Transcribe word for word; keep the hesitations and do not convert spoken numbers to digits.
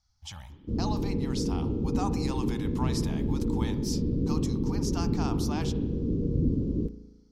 Elevate your style without the elevated price tag with Quince. Go to quince dot com slash